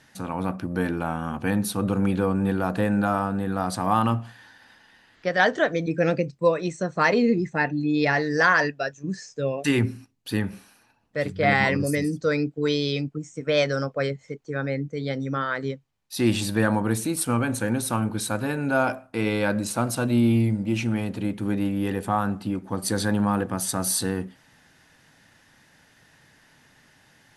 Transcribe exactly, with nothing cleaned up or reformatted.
È stata la cosa più bella, penso. Ho dormito nella tenda nella savana. Che tra l'altro mi dicono che tipo i safari devi farli all'alba, giusto? Sì, sì, si Perché è svegliamo il lo stesso. momento in cui, in cui si vedono poi effettivamente gli animali. Sì, ci svegliamo prestissimo. Pensa che noi stavamo in questa tenda e a distanza di dieci metri tu vedevi elefanti o qualsiasi animale passasse